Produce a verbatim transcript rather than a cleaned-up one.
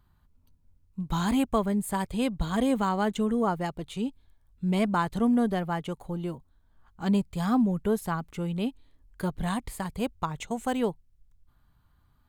ભારે પવન સાથે ભારે વાવાઝોડું આવ્યા પછી મેં બાથરૂમનો દરવાજો ખોલ્યો અને ત્યાં મોટો સાપ જોઈને ગભરાટ સાથે પાછો ફર્યો.